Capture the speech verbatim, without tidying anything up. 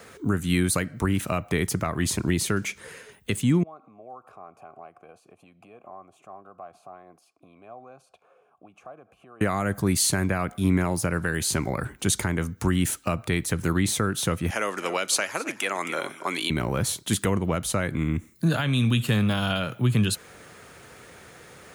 reviews, like brief updates about recent research. If you want more content like this, if you get on the Stronger by Science email list, we try to periodically send out emails that are very similar, just kind of brief updates of the research. So if you head over to the website, how do they get on the on the email list? Just go to the website and I mean, we can uh, we can just